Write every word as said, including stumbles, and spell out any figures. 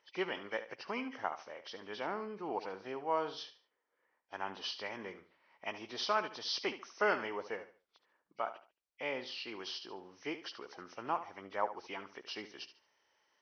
given that between Carfax and his own daughter there was an understanding, and he decided to speak firmly with her. But as she was still vexed with him for not having dealt with young Fitzoothers,